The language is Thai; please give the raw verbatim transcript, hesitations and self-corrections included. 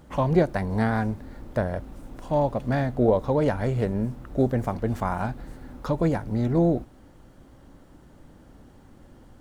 พร้อมที่จะแต่งงานแต่พ่อกับแม่กูเขาก็อยากให้เห็นกูเป็นฝั่งเป็นฝาเขาก็อยากมีลูก